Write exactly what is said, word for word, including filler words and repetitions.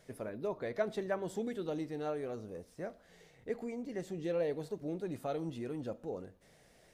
il freddo. Ok, cancelliamo subito dall'itinerario la Svezia e quindi le suggerirei a questo punto di fare un giro in Giappone.